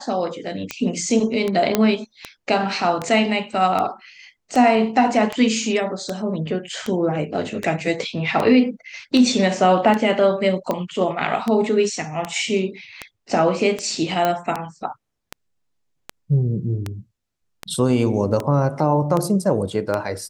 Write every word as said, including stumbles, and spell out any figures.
时候我觉得你挺幸运的，因为刚好在那个在大家最需要的时候你就出来了，就感觉挺好。因为疫情的时候大家都没有工作嘛，然后就会想要去找一些其他的方法。嗯嗯，所以我的话到到现在，我觉得还是